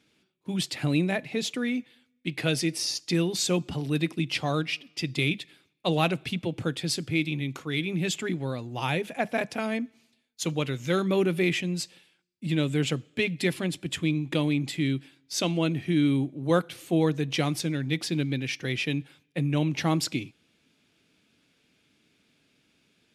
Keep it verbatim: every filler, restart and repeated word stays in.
who's telling that history because it's still so politically charged to date. A lot of people participating in creating history were alive at that time. So what are their motivations? You know, there's a big difference between going to someone who worked for the Johnson or Nixon administration and Noam Chomsky.